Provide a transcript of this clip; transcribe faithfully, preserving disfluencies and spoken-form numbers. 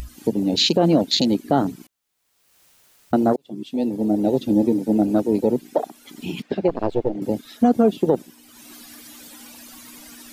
거든요. 시간이 없으니까 만나고 점심에 누구 만나고 저녁에 누구 만나고 이거를 빡빡하게 다 적었는데 하나도 할 수가 없어요.